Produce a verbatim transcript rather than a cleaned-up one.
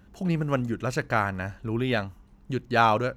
พวกนี้มันวันหยุดราชการนะรู้หรือยังหยุดยาวด้วย